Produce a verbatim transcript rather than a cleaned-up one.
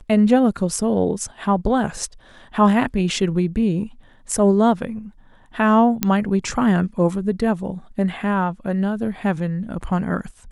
Angelical souls, how blessed, how happy should we be, so loving. How might we triumph over the devil and have another heaven upon earth?